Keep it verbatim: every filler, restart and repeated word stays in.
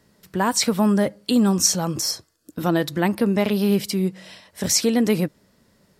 plaatsgevonden in ons land. Vanuit Blankenberge heeft u verschillende ge-